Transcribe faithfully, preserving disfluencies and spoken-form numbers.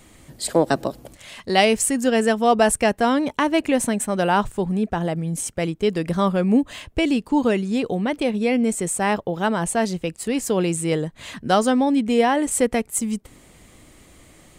ce qu'on rapporte. La F C du réservoir Basse-Katogne, avec le cinq cents dollars fourni par la municipalité de Grand-Remous, paie les coûts reliés au matériel nécessaire au ramassage effectué sur les îles. Dans un monde idéal, cette activité